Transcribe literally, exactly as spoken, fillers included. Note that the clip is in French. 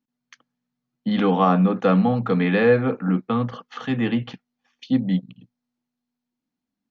Il aura notamment comme élève le peintre Frédéric Fiebig.